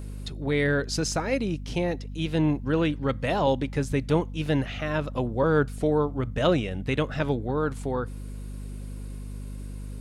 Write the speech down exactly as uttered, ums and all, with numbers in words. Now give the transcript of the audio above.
where society can't even really rebel because they don't even have a word for rebellion. They don't have a word for